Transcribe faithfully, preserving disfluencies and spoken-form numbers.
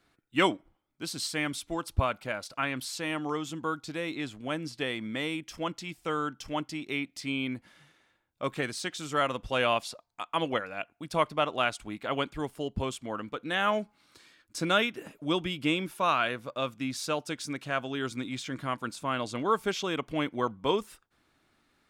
Yo, this is Sam's Sports Podcast. I am Sam Rosenberg. Today is Wednesday, May twenty-third, twenty eighteen. Okay, the Sixers are out of the playoffs. I'm aware of that. We talked about it last week. I went through a full postmortem. But now, tonight will be Game five of the Celtics and the Cavaliers in the Eastern Conference Finals. And we're officially at a point where both